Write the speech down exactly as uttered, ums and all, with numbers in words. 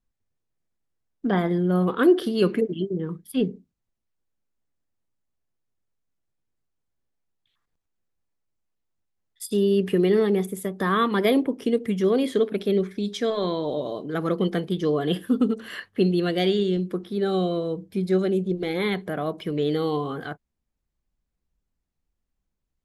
Bello, anch'io più o meno, sì. Sì, più o meno la mia stessa età, magari un pochino più giovani, solo perché in ufficio lavoro con tanti giovani, quindi magari un pochino più giovani di me, però più o meno